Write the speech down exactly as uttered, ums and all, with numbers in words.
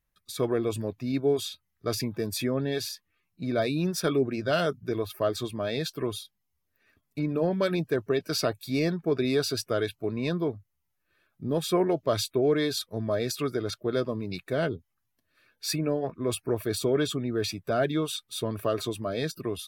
sobre los motivos, las intenciones y la insalubridad de los falsos maestros. Y no malinterpretes a quién podrías estar exponiendo. No solo pastores o maestros de la escuela dominical, sino los profesores universitarios son falsos maestros.